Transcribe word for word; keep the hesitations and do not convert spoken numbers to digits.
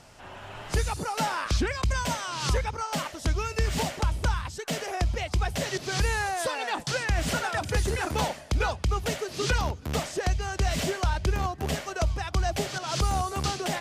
Chega pra lá, chega pra lá, chega pra lá, tô chegando e vou passar. Cheguei de repente, vai ser diferente. Só na minha frente, só na minha frente, meu irmão. Não, não vem com isso não. Tô chegando é de ladrão, porque quando eu pego, levo pela mão. Não mando